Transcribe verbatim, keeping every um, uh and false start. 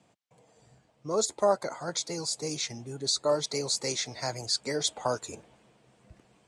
Most park at Hartsdale station due to Scarsdale station having scarce parking.